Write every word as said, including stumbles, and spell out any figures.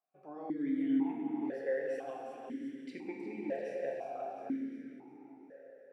Typically less than